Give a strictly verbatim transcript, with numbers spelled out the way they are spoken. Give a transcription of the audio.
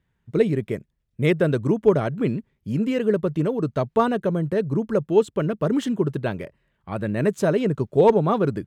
இருக்கேன். நேத்து அந்த குரூப்போட அட்மின் இந்தியர்கள பத்தின ஒரு தப்பான கமெண்ட்ட குரூப்ல போஸ்ட் பண்ண பர்மிஷன் கொடுத்துட்டாங்க. அத நெனச்சாலே எனக்கு கோவமா வருது.